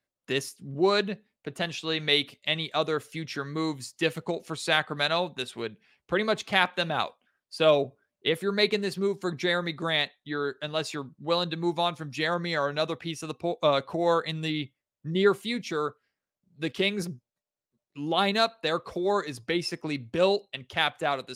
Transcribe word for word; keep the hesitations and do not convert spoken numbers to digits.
This would potentially make any other future moves difficult for Sacramento. This would pretty much cap them out. So if you're making this move for Jerami Grant, you're unless you're willing to move on from Jerami or another piece of the po- uh, core in the near future, the Kings lineup, their core is basically built and capped out at the